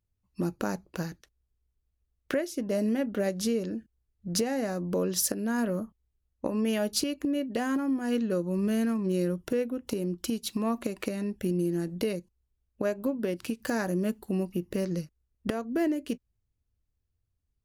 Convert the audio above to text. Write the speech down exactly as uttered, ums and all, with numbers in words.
mapatpat. President me Brazil, Jair Bolsonaro, omio cik ni dano ma ilobo meno myero pe gutim tic mo keken pi nino adek wek gubed ki kare me kumo pi pele. Dok bene ki